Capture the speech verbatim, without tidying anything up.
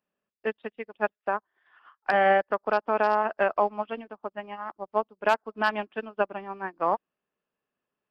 trzeciego czerwca prokuratora o umorzeniu dochodzenia powodu braku znamion czynu zabronionego.